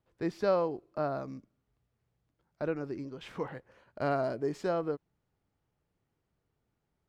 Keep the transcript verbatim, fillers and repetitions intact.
They sell, um, I don't know the English for it. Uh, they sell the